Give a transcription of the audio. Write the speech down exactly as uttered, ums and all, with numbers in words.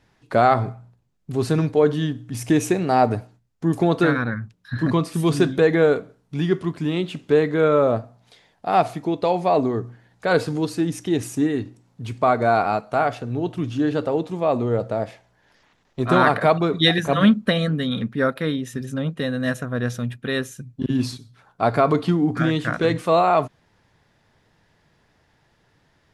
Carro, você não pode esquecer nada. Por conta, Cara, por conta que você sim. pega, liga pro cliente, pega, ah, ficou tal valor. Cara, se você esquecer de pagar a taxa, no outro dia já tá outro valor a taxa. Então Ah, ca- acaba, e eles não acaba entendem, pior que é isso, eles não entendem, né, essa variação de preço. isso. Acaba que o o Ah, cliente cara. pega e fala, ah,